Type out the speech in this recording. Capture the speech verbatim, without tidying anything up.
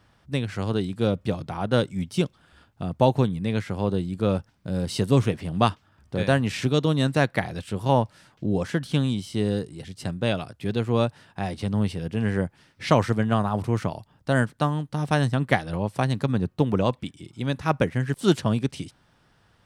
那个时候的一个表达的语境，呃，包括你那个时候的一个呃写作水平吧。对，但是你时隔多年再改的时候，我是听一些也是前辈了，觉得说，哎，这些东西写的真的是少时文章拿不出手。但是当他发现想改的时候，发现根本就动不了笔，因为他本身是自成一个体系。